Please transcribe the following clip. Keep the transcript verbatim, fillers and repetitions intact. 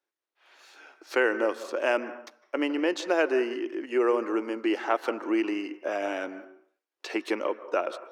Fair enough. Um, I mean, you mentioned how the euro and the renminbi haven't really um, taken up that